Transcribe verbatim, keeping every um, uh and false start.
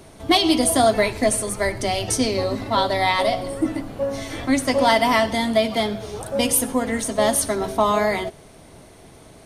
Maybe to celebrate Crystal's birthday, too, while they're at it. We're so glad to have them. They've been big supporters of us from afar, and